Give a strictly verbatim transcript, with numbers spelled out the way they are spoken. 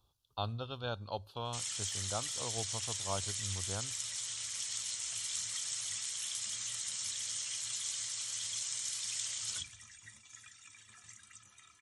Andere werden Opfer des in ganz Europa verbreiteten modernen